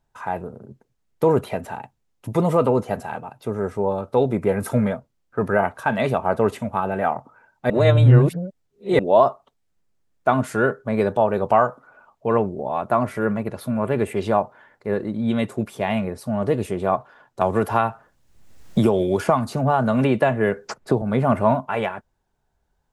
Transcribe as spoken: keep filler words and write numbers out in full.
孩子都是天才，就不能说都是天才吧，就是说都比别人聪明，是不是？看哪个小孩都是清华的料。哎，我也为你如我当时没给他报这个班儿，或者我当时没给他送到这个学校，给他因为图便宜给他送到这个学校，导致他有上清华的能力，但是最后没上成。哎呀，